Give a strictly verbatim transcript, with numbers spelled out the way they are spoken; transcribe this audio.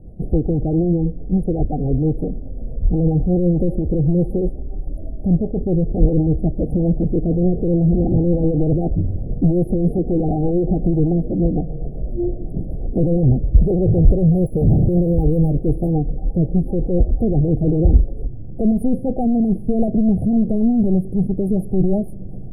estoy con cariño, no se va a tardar mucho. A lo mejor en dos o tres meses tampoco puedes saber muchas personas porque cada uno tenemos una manera de verdad y eso hace que la aguja tire más o menos. Pero bueno, yo creo que en tres meses haciendo una buena artesana que aquí se te, todas me salirán. Como se hizo cuando nació la primogénita de los príncipes de Asturias,